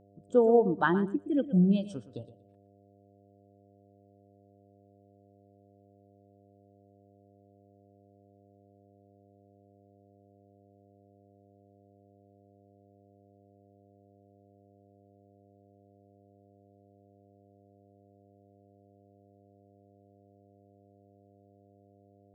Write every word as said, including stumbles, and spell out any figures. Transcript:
좀 많은 팁들을 공유해 줄게.